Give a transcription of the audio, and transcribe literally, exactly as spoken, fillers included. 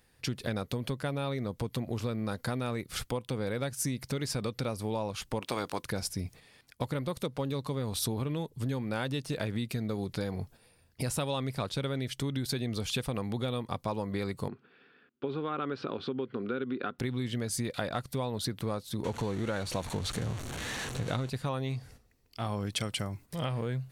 čuť aj na tomto kanáli, no potom už len na kanáli v športovej redakcii, ktorý sa doteraz volal Športové podcasty. Okrem tohto pondelkového súhrnu v ňom nájdete aj víkendovú tému. Ja sa volám Michal Červený, v štúdiu sedím so Štefanom Buganom a Pavlom Bielikom. Pozhovárame sa o sobotnom derby a priblížime si aj aktuálnu situáciu okolo Juraja Slavkovského. Tak ahojte chalani. Ahoj, čau čau. Ahoj.